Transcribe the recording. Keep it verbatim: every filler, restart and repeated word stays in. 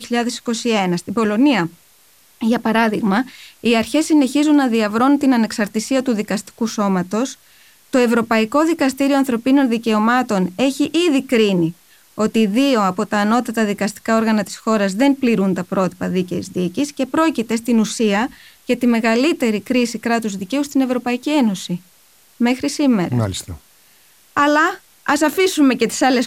χιλιάδες είκοσι ένα. Στην Πολωνία, για παράδειγμα, οι αρχές συνεχίζουν να διαβρώνουν την ανεξαρτησία του δικαστικού σώματος. Το Ευρωπαϊκό Δικαστήριο Ανθρωπίνων Δικαιωμάτων έχει ήδη κρίνει ότι δύο από τα ανώτατα δικαστικά όργανα της χώρας δεν πληρούν τα πρότυπα δίκαιης δίκης και πρόκειται στην ουσία για τη μεγαλύτερη κρίση κράτους δικαίου στην Ευρωπαϊκή Ένωση μέχρι σήμερα. Μάλιστα. Αλλά ας αφήσουμε και τις άλλες